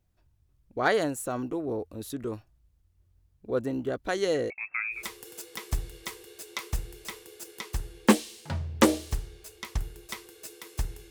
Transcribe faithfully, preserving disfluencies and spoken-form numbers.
Wɔayɛ nsamdo wɔ nsu do. Wɔdze ndrapa yɛɛ